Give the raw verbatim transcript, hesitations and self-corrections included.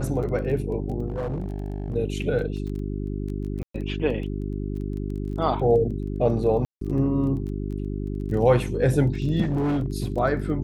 Erstmal über elf Euro gegangen. Nicht schlecht. Nicht schlecht. Ah. Und ansonsten, ja, ich S und P null Komma zwei fünf